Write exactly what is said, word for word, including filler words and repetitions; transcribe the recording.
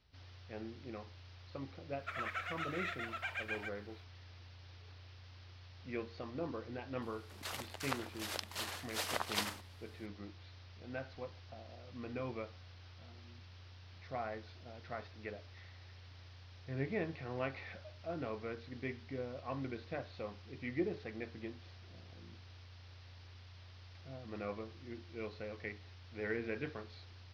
And, you know, some that kind of combination of those variables yields some number, and that number distinguishes information between the two groups. And that's what uh, MANOVA um, tries uh, tries to get at. And again, kind of like ANOVA, it's a big uh, omnibus test. So if you get a significant um, uh, MANOVA, you, it'll say, okay, there is a difference